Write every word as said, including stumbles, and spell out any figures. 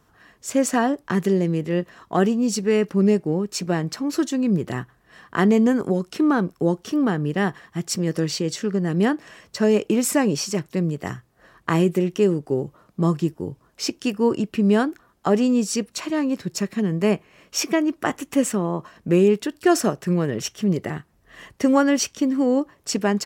세 살 아들내미를 어린이집에 보내고 집안 청소 중입니다. 아내는 워킹맘, 워킹맘이라 아침 여덟 시에 출근하면 저의 일상이 시작됩니다. 아이들 깨우고 먹이고 씻기고 입히면 어린이집 차량이 도착하는데 시간이 빠듯해서 매일 쫓겨서 등원을 시킵니다. 등원을 시킨 후 집안